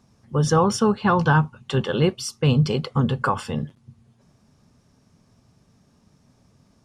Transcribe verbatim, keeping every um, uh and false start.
was also held up to the lips painted on the coffin.